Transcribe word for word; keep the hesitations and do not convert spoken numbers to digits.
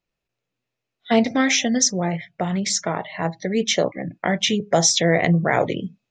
Hindmarsh and his wife, Bonnie Scott, have three children: Archie, Buster, and Rowdy.